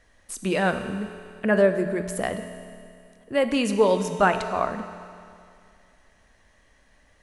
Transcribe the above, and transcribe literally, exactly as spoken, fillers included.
"Spion," another of the group said, "that these wolves bite hard."